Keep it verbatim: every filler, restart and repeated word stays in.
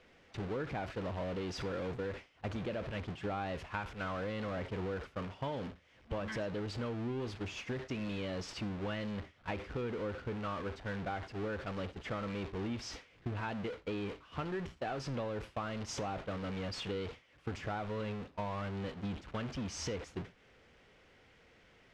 to work after the holidays were over. I could get up and I could drive half an hour in, or I could work from home. But uh, there was no rules restricting me as to when I could or could not return back to work, unlike the Toronto Maple Leafs, who had a one hundred thousand dollars fine slapped on them yesterday for traveling on the twenty-sixth.